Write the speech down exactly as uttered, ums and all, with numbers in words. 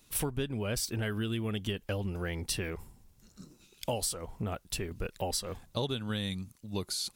Forbidden West, and I really want to get Elden Ring too. Also, not two, but also. Elden Ring looks